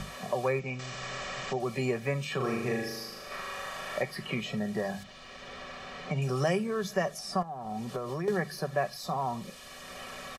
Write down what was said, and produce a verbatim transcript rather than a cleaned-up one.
awaiting what would be eventually his execution and death. And he layers that song, the lyrics of that song,